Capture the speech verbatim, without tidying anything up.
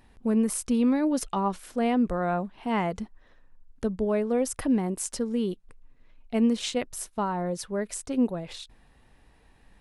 When the steamer was off Flamborough Head, the boilers commenced to leak, and the ship's fires were extinguished.